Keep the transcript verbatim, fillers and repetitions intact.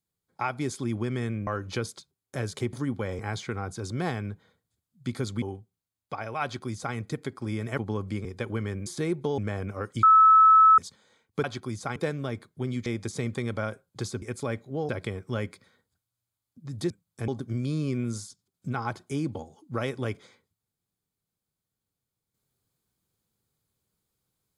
Obviously, women are just as capable every way astronauts as men because we know biologically, scientifically, and capable of being that women, disabled men are equal. But logically, then like when you say the same thing about disability, it's like, well, second, like disabled means not able, right? Like